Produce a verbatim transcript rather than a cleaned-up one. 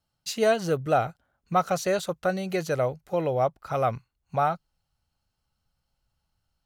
सेआ जोबब्ला माखासे सप्तानि गेजेराव फल' आप खालाम मा